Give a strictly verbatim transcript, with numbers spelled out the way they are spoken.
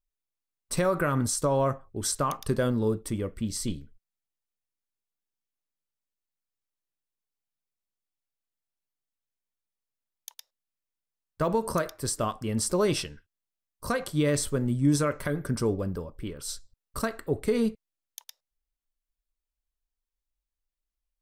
Telegram installer will start to download to your P C. Double-click to start the installation. Click Yes when the User Account Control window appears. Click OK